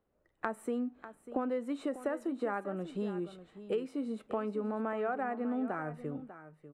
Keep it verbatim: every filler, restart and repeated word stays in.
Assim, quando existe excesso de água nos rios, estes dispõem de uma maior área inundável.